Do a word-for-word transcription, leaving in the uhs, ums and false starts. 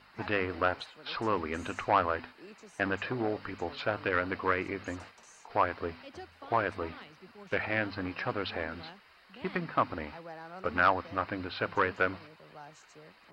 The day lapsed slowly into twilight, and the two old people sat there in the gray evening, quietly, quietly, their hands in each other's hands, keeping company, but now with nothing to separate them.